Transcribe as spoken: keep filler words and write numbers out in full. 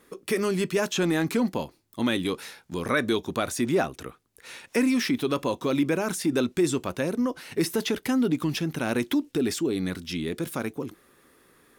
che non gli piaccia neanche un po', o meglio, vorrebbe occuparsi di altro. È riuscito da poco a liberarsi dal peso paterno e sta cercando di concentrare tutte le sue energie per fare qualcosa.